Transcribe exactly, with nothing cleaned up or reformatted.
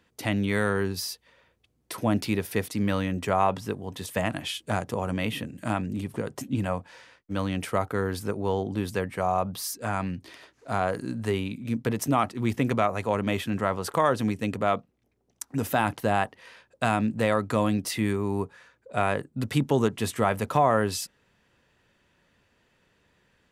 ten years, twenty to fifty million jobs that will just vanish uh, to automation. Um, you've got, you know, a million truckers that will lose their jobs. Um, uh, the but it's not. We think about like automation and driverless cars, and we think about the fact that um, they are going to uh, the people that just drive the cars.